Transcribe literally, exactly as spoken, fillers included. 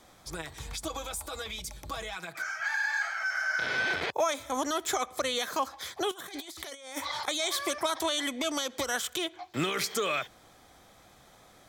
чтобы восстановить порядок. Ой, внучок приехал. Ну, заходи скорее. А я испекла твои любимые пирожки. Ну что,